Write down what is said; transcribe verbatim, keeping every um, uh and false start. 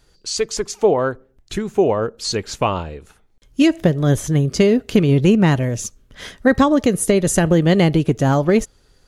six six four, two four six five. You've been listening to Community Matters. Republican State Assemblyman Andy Goodell